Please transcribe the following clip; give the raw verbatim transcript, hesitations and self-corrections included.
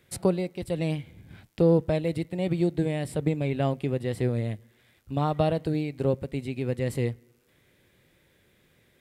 इसको लेके चलें तो पहले जितने भी युद्ध हुए हैं सभी महिलाओं की वजह से हुए हैं। महाभारत हुई द्रौपदी जी की वजह से,